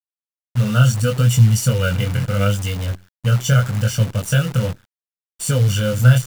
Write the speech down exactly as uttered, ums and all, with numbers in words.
Но нас ждет очень веселое времяпрепровождение. Я вчера, когда шел по центру, все уже, знаешь,